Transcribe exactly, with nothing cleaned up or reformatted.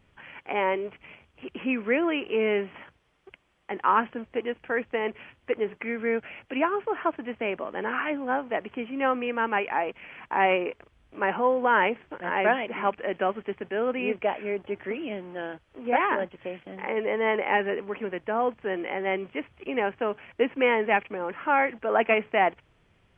And he, he really is an awesome fitness person, fitness guru, but he also helps the disabled. And I love that because, you know, me, Mom, I, I, I my whole life That's I've right. helped adults with disabilities. You've got your degree in uh, yeah. special education. And and then as a, working with adults, and, and then just, you know, so this man is after my own heart. But like I said,